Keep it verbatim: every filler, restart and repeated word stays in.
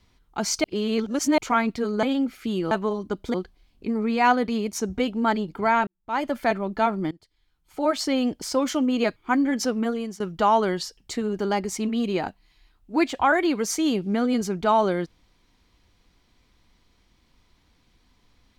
A step is trying to playing field level the playing field. In reality, it's a big money grab by the federal government, forcing social media hundreds of millions of dollars to the legacy media, which already receive millions of dollars.